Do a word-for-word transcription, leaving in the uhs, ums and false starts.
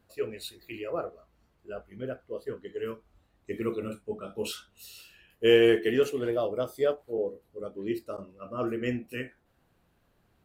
es Gilia Barba, la primera actuación que creo que, creo que no es poca cosa. Eh, querido subdelegado, gracias por, por acudir tan amablemente